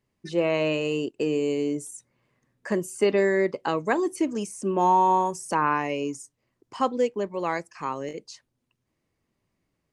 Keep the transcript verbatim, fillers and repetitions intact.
J is considered a relatively small size public liberal arts college.